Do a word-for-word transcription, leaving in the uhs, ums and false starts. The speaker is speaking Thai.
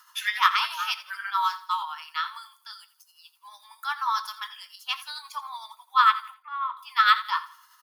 อยากให้เห็นมึงนอนต่ออีกนะมึงตื่นกี่โมงมึงก็นอนจนมันเหลืออีกแค่ครึ่งชั่วโมงทุกวันทุกรอบที่นัดอ่ะ